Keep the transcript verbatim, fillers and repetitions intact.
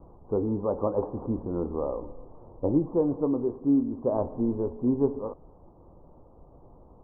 So he's like on executioner's row. And he sends some of his students to ask Jesus, Jesus,